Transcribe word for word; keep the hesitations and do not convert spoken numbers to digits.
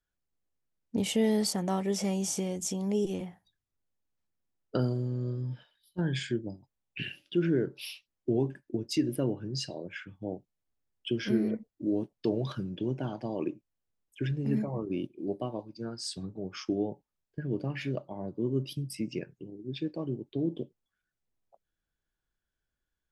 你是想到之前一些经历。嗯，算是吧。就是我我记得在我很小的时候，就是嗯我懂很多大道理，就是那些嗯道理，我爸爸会经常喜欢跟我说，但是我当时耳朵都听起茧子了，我觉得这些道理我都懂。